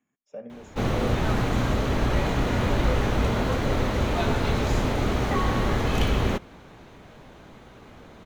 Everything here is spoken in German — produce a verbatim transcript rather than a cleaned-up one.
Seine Musik.